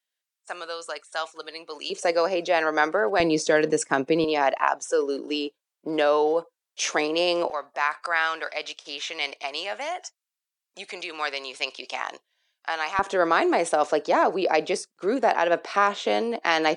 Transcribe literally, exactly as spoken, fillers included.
some of those like self-limiting beliefs. I go, hey, Jen, remember when you started this company and you had absolutely no training or background or education in any of it? You can do more than you think you can. And I have to remind myself, like, yeah, we I just grew that out of a passion. And I